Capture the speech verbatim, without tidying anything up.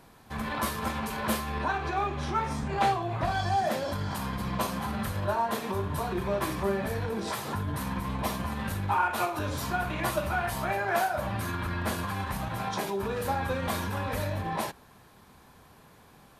I don't trust nobody, not even buddy, buddy friends. I know this Sunday in the back mirror took away my baby's friend.